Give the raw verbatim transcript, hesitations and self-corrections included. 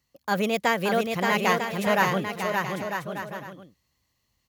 अभिनेता विनोद खन्नाका छोरा हुन्।